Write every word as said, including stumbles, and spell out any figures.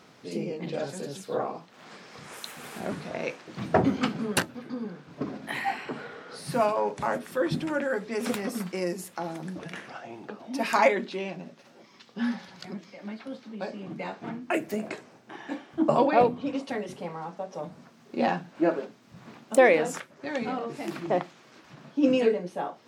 and justice for all. Okay. So our first order of business is um, to hire Janet. Am I supposed to be but seeing that one? I think. Oh, oh wait, oh, he just turned his camera off, that's all. Yeah. Yeah, but there he is. There he is. Oh, okay. Okay. He muted himself.